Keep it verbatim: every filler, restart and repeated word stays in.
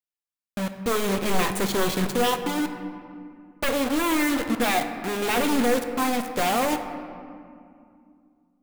in, in that situation too often. But we've learned that letting those clients go